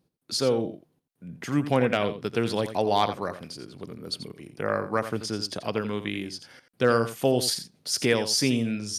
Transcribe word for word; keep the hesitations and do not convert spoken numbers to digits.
so Drew pointed out that there's like a lot of references within this movie. There are references to other movies. There are full-scale scenes